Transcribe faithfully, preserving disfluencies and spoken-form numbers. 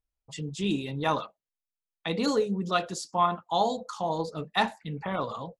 function G in yellow. Ideally, we'd like to spawn all calls of F in parallel